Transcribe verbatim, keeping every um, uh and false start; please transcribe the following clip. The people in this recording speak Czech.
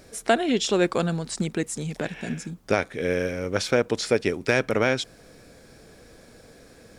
stane, že člověk onemocní plicní hypertenzí? Tak ve své podstatě u té prvé